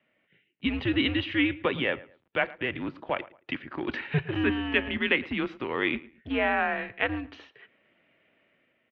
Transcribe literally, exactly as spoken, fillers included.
into the industry, but yeah, back then it was quite difficult. So definitely relate to your story. Yeah, and